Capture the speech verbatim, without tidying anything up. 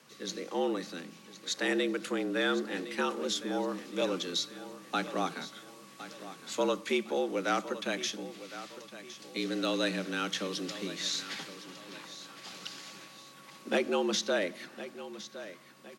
is the only thing standing between them and countless more villages like Rakak, full of people without protection, even though they have now chosen peace. Make no mistake, make no mistake.